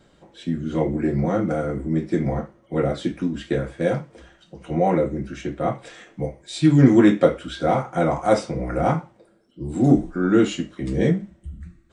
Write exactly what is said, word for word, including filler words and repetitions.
Si vous en voulez moins, ben, vous mettez moins. Voilà, c'est tout ce qu'il y a à faire. Autrement, là, vous ne touchez pas. Bon, si vous ne voulez pas tout ça, alors à ce moment-là, vous le supprimez.